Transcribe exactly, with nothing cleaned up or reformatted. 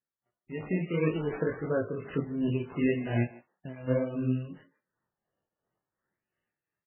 Jestli člověk je stresové prostředí, že je ehm,